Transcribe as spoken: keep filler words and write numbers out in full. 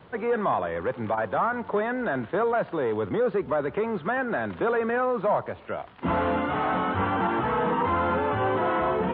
Maggie and Molly, written by Don Quinn and Phil Leslie, with music by the King's Men and Billy Mills Orchestra.